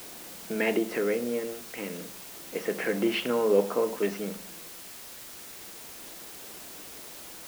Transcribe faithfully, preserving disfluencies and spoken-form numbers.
Mediterranean pen is a traditional local cuisine.